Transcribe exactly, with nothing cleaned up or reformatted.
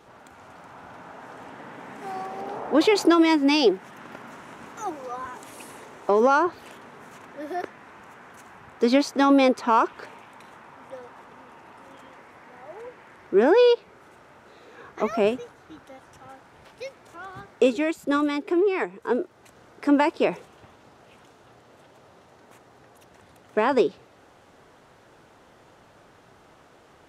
What's your snowman's name? Olaf. Olaf? Uh-huh. Does your snowman talk? No. No. Really? Okay. I don't think he does talk. He does talk. Is your snowman? Come here. Um, come back here. Bradley.